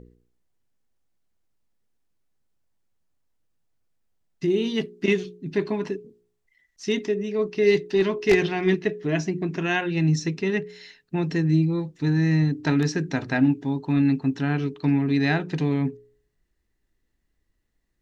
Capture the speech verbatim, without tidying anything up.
Sí, espero, pues, como te- sí, te digo que espero que realmente puedas encontrar a alguien y sé que, como te digo, puede tal vez se tardar un poco en encontrar como lo ideal, pero